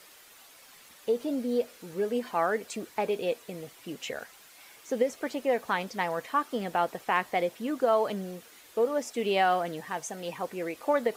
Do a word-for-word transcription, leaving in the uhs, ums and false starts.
it can be really hard to edit it in the future. So this particular client and I were talking about the fact that if you go and you go to a studio and you have somebody help you record the